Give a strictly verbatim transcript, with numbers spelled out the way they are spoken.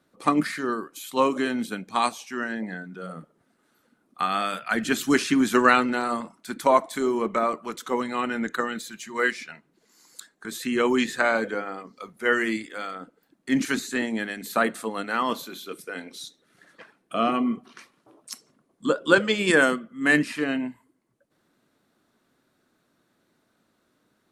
puncture slogans and posturing, and uh, uh, I just wish he was around now to talk to about what's going on in the current situation, because he always had uh, a very uh, interesting and insightful analysis of things. Um, let, let me uh, mention